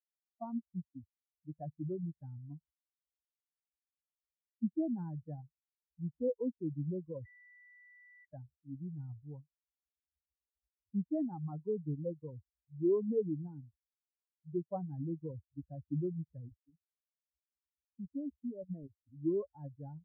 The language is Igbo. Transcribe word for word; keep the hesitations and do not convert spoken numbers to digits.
Farm City dịka kilomita anọ site n'àjà nke Oshodi Lagos, kilomita iri na abụọ site na Magodo Lagos ruo Maryland dịkwa na Lagos dịka kilomita ise site C M S ruo àjà